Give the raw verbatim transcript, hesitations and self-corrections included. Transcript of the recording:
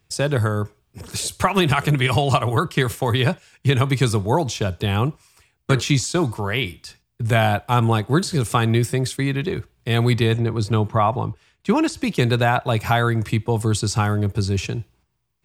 said to her, there's probably not going to be a whole lot of work here for you, you know, because the world shut down. But she's so great that I'm like, we're just going to find new things for you to do. And we did, and it was no problem. Do you want to speak into that, like hiring people versus hiring a position?